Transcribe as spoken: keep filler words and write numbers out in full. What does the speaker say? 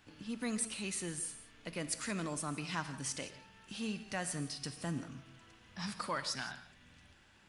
He brings cases against criminals on behalf of the state. He doesn't defend them. Of course not.